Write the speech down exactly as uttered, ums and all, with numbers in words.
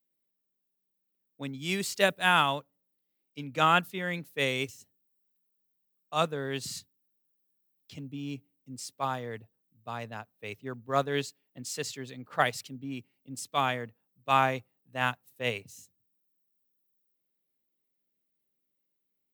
When you step out in God-fearing faith, others can be inspired by that faith. Your brothers and sisters in Christ can be inspired by that faith.